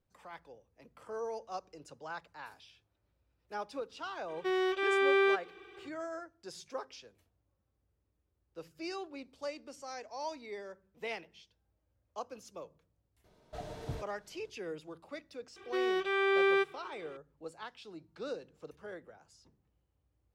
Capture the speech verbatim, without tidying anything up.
crackle and curl up into black ash. Now, to a child, this looked like pure destruction. The field we'd played beside all year vanished, up in smoke. But our teachers were quick to explain that the fire was actually good for the prairie grass.